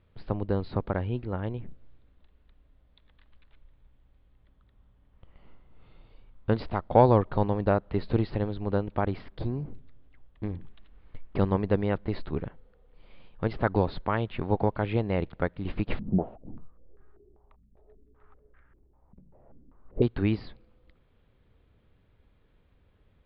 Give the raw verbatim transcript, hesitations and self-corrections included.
está mudando só para ring line. Antes está color, que é o nome da textura, estaremos mudando para skin, hum, que é o nome da minha textura. Onde está gloss paint, eu vou colocar generic para que ele fique bom. Feito isso,